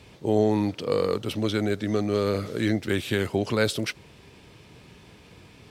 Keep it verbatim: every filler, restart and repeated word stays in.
Und äh, das muss ja nicht immer nur irgendwelche Hochleistungssportler